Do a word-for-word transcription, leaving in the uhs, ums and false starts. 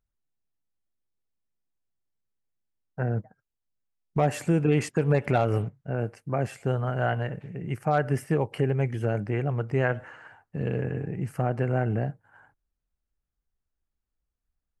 Evet. Başlığı değiştirmek lazım. Evet, başlığına yani ifadesi o kelime güzel değil ama diğer e, ifadelerle